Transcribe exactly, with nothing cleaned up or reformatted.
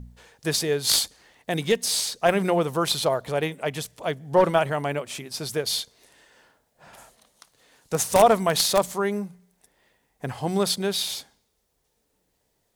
this is. And he gets, I don't even know where the verses are because I didn't, I just, I wrote them out here on my note sheet. It says this: the thought of my suffering and homelessness